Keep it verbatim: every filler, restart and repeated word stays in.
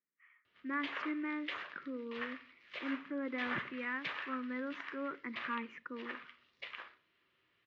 Martinez School in Philadelphia for middle school and high school.